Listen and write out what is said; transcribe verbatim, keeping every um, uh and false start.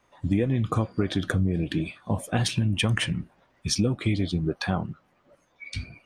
The unincorporated community of Ashland Junction is located in the town.